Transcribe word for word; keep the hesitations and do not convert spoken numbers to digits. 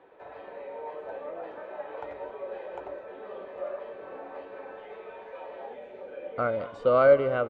Alright, so I already have